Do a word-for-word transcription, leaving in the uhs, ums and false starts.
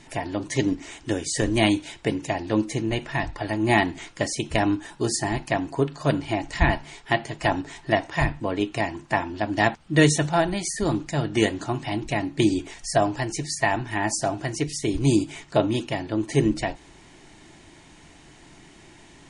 การลงทุนโดยส่วนใหญ่เป็นการลงทุนในภาคพลังงานกสิกรรมอุตสาหกรรมขุดค้นแร่ธาตุหัตถกรรมและภาคบริการตามลำดับโดยเฉพาะในช่วงเก้าเดือนของแผนการปีสองพันสิบสามหาสองพันสิบสี่นี้ก็มีการลงทุนจาก